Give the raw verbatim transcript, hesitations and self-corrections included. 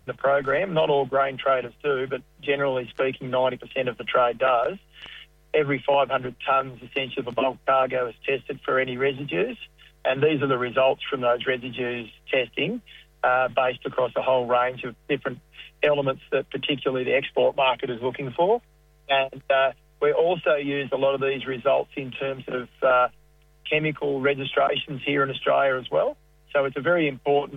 the program. Not all grain traders do, but generally speaking, ninety percent of the trade does. Every five hundred tonnes, essentially, of a bulk cargo is tested for any residues, and these are the results from those residues testing, uh, based across a whole range of different elements that particularly the export market is looking for. And uh, we also use a lot of these results in terms of uh, chemical registrations here in Australia as well. So it's a very important